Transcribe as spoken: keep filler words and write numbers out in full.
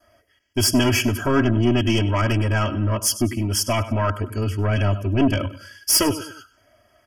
This notion of herd immunity and riding it out and not spooking the stock market goes right out the window. So